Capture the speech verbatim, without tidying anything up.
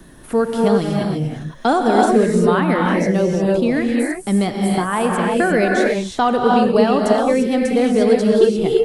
for killing him. Others who admired his noble appearance, immense size, and courage thought it would be well to carry him to their village and keep him.